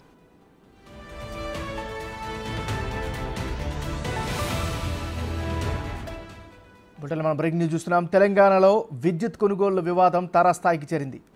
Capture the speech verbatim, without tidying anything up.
బులెటిన్లో మనం breaking news చూస్తున్నాం. తెలంగాణలో విద్యుత్ కొనుగోళ్ల వివాదం తారాస్థాయికి చేరింది.